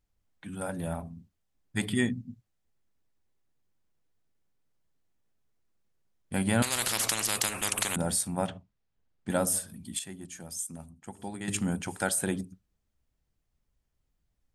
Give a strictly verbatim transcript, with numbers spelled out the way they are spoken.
Güzel ya. Peki ya genel olarak haftanın zaten dört günü dersin var. Biraz şey geçiyor aslında. Çok dolu geçmiyor. Çok derslere git.